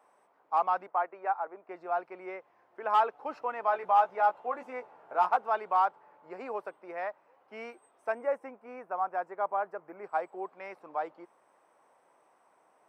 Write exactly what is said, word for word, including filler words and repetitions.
आम आदमी पार्टी या अरविंद केजरीवाल के लिए फिलहाल खुश होने वाली बात या थोड़ी सी राहत वाली बात यही हो सकती है कि संजय सिंह की जमानत याचिका पर जब दिल्ली हाई कोर्ट ने सुनवाई की